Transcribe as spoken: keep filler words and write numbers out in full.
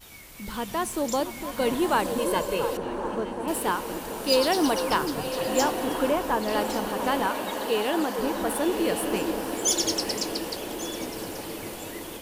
भातासोबत कढी वाढली जाते व सहसा केरळ मट्टा या उकड्या तांदळाच्या भाताला केरळमध्ये पसंती असते.